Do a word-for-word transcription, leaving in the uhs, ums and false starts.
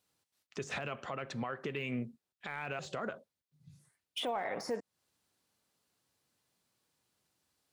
this head of product marketing at a startup? Sure. So